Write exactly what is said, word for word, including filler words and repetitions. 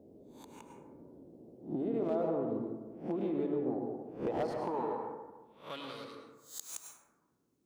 nyiri marori ɓuri welugo ɓe hasko hollore.